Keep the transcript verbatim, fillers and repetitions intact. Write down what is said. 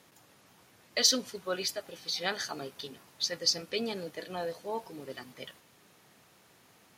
Es un futbolista profesional jamaiquino, se desempeña en el terreno de juego como delantero.